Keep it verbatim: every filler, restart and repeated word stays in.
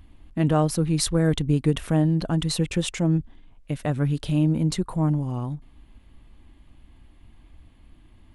And also he sware to be good friend unto Sir Tristram, if ever he came into Cornwall.